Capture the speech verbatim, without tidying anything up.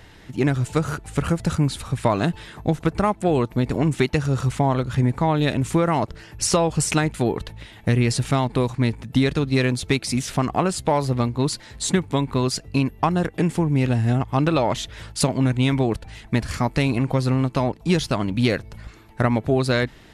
enige vergiftigingsgevalle of betrap word met 'n onwettige gevaarlike chemikalie in voorraad, sal gesluit word. 'n Reuse veldtog met deur-tot-deur inspeksies van alle spaarwinkels, snoepwinkels en ander informele handelaars sal onderneem word, met Gauteng en KwaZulu-Natal eerste aan die beurt. Ramaphosa